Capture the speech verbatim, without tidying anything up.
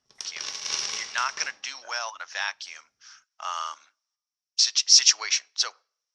You're not going to do well in a vacuum um, situ- situation. So